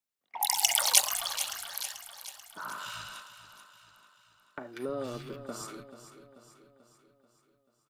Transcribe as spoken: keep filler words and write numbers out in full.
I love the sound.